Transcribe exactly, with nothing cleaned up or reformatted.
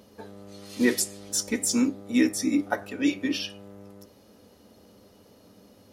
Nebst Skizzen hielt sie akribisch